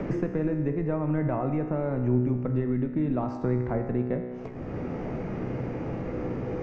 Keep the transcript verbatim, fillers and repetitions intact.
इससे पहले देखिए जब हमने डाल दिया था यूट्यूब पर ये वीडियो की लास्ट तारीख अठाईस तारीख है,